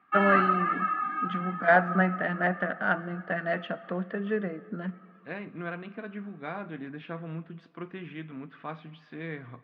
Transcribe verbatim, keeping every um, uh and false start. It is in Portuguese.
estão aí divulgados na internet, na internet à torta e direito, né? É, não era nem que era divulgado, eles deixavam muito desprotegido, muito fácil de ser